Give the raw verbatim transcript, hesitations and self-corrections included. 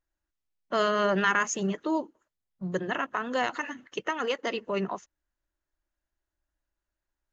eee, narasinya tuh bener apa enggak. Kan kita ngelihat dari point of